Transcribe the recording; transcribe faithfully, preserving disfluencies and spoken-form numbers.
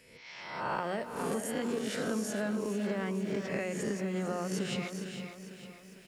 Ale v podstatě už v tom svém povídání teďka, jak jste zmiňovala, co všechno